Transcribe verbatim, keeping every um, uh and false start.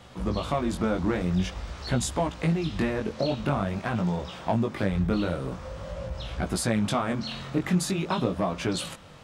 The Michalisberg Range can spot any dead or dying animal on the plain below. At the same time, it can see other vultures